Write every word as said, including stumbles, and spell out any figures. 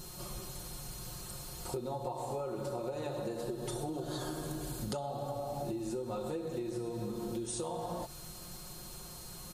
prenant parfois le travers d'être trop dans les hommes avec les hommes de sang,